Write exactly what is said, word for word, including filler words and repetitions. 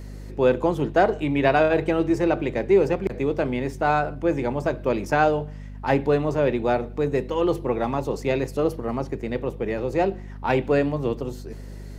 poder consultar y mirar a ver qué nos dice el aplicativo. Ese aplicativo también está, pues digamos, actualizado. Ahí podemos averiguar pues de todos los programas sociales, todos los programas que tiene Prosperidad Social. Ahí podemos nosotros